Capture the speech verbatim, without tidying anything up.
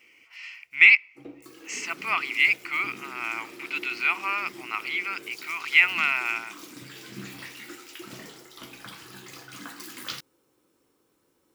Mais ça peut arriver qu'au euh, bout de deux heures, on arrive et que rien... Euh,